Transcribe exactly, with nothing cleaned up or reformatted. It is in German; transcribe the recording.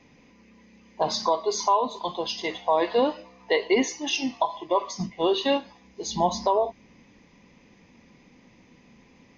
Das Gotteshaus untersteht heute der Estnischen Orthodoxen Kirche des Moskauer